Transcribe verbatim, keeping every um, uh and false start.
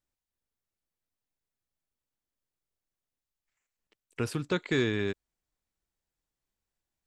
Resulta que